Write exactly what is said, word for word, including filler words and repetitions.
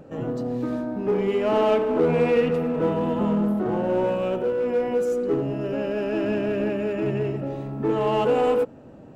We are grateful for this day. God of